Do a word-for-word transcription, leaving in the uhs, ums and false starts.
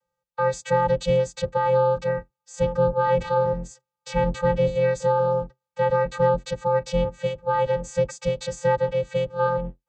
Our strategy is to buy older, single-wide homes, ten to twenty years old, that are twelve to fourteen feet wide and sixty to seventy feet long.